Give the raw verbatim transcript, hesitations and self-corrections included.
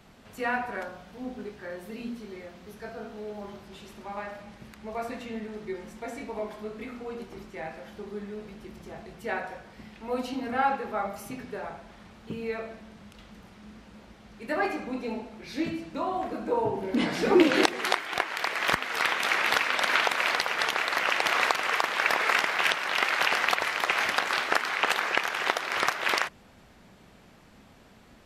театра, публика, зрители, без которых мы не можем существовать. Мы вас очень любим. Спасибо вам, что вы приходите в театр, что вы любите театр. Мы очень рады вам всегда. И, и давайте будем жить долго-долго.